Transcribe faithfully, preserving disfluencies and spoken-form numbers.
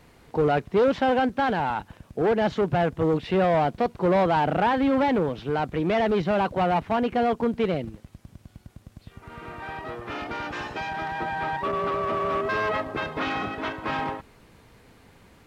Col·lectiu Sargantana, una superproducció a tot color de Ràdio Venus, la primera emissora quadrofònica del continent.